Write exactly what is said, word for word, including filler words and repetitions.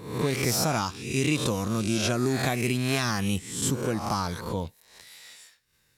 quel che sarà il ritorno di Gianluca Grignani su quel palco.